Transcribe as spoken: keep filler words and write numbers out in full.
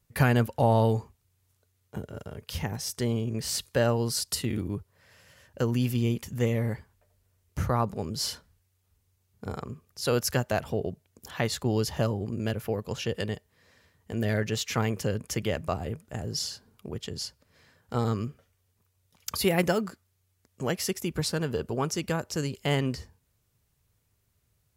kind of all uh, casting spells to alleviate their problems. Um, so it's got that whole high school is hell metaphorical shit in it, and they're just trying to, to get by as witches. Um, so yeah, I dug like sixty percent of it, but once it got to the end,